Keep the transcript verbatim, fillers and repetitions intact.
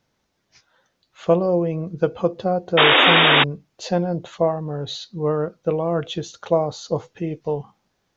Following the potato famine, tenant farmers were the largest class of people.